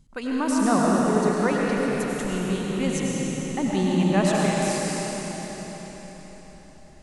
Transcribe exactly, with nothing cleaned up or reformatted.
But you must know that there is a great difference between being busy and being industrious.